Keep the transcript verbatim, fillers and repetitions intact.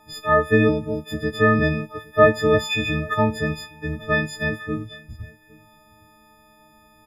are available to determine the phytoestrogen content in plants and fruit.